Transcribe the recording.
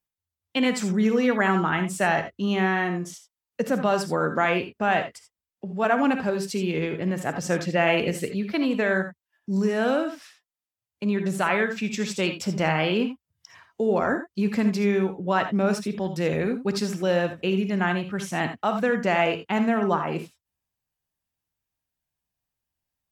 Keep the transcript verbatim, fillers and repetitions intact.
And it's really around mindset, and it's a buzzword, right? But what I want to pose to you in this episode today is that you can either live in your desired future state today, or you can do what most people do, which is live eighty to ninety percent of their day and their life